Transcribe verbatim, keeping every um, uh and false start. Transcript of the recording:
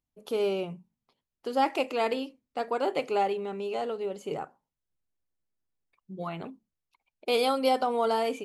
Que tú sabes que Clary, ¿te acuerdas de Clary, mi amiga de la universidad? Bueno, ella un día tomó la decisión